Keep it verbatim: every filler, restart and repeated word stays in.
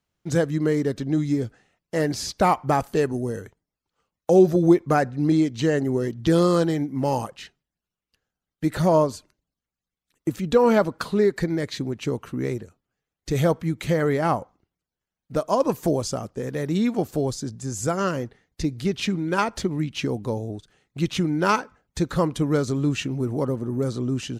have you made at the new year and stopped by February, over with by mid-January, done in March? Because if you don't have a clear connection with your Creator to help you carry out the other force out there, that evil force is designed to get you not to reach your goals, get you not to come to resolution with whatever the resolutions